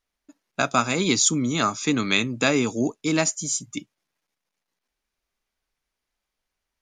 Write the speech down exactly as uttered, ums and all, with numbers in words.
L'appareil est soumis à un phénomène d'aéroélasticité.